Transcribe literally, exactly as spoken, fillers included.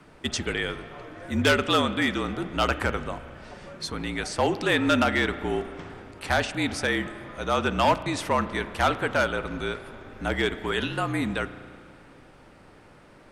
பேச்சு கிடையாது. இந்த இடத்துல வந்து இது வந்து நடக்கிறது தான். ஸோ நீங்கள் சவுத்தில் என்ன நகை இருக்கோ, காஷ்மீர் சைடு, அதாவது நார்த் ஈஸ்ட் ஃப்ரான்டியர், கால்கட்டாவிலேருந்து நகை இருக்கோ, எல்லாமே இந்த